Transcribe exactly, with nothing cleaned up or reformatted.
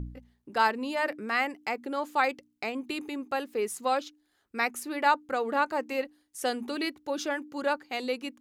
Garnier men Acno fight anti pimple face wash, Maxvida प्रौढां खातीर संतुलित पोशण पूरक हें लेगीत